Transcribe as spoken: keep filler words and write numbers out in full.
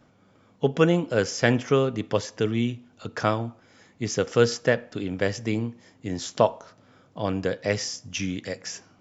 opening a Central Depository account is a first step to investing in stock on the S G X